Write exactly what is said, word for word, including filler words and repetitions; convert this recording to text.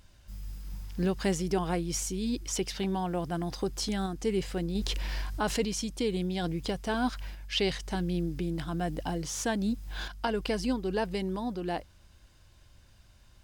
Le président Raïssi, s'exprimant lors d'un entretien téléphonique, a félicité l'émir du Qatar, Cheikh Tamim bin Hamad Al Thani, à l'occasion de l'avènement de la